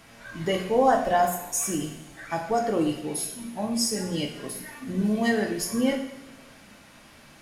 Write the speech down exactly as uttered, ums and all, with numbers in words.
Dejó atrás sí a cuatro hijos, once nietos, nueve bisnietos